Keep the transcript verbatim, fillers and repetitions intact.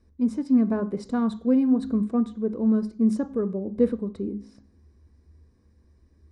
In setting about this task, William was confronted with almost insuperable difficulties.